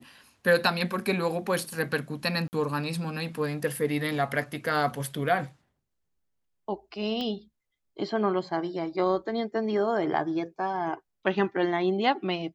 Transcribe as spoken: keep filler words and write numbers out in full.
pero también porque luego pues repercuten en tu organismo, ¿no? Y puede interferir en la práctica postural. Ok, eso no lo sabía. Yo tenía entendido de la dieta, por ejemplo, en la India me